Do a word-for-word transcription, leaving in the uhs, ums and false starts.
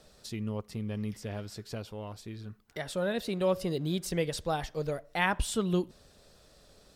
N F C North team that needs to have a successful offseason. Yeah, so an N F C North team that needs to make a splash, or they're absolute